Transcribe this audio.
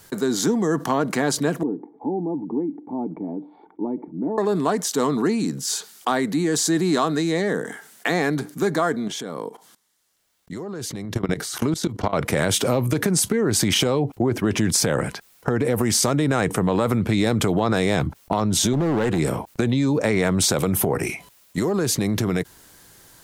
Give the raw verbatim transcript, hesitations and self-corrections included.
The Zoomer Podcast Network, home of great podcasts like Marilyn Lightstone Reads, Idea City on the Air, and The Garden Show. You're listening to an exclusive podcast of The Conspiracy Show with Richard Syrett. Heard every Sunday night from eleven p.m. to one a.m. on Zoomer Radio, the new A M seven forty. You're listening to an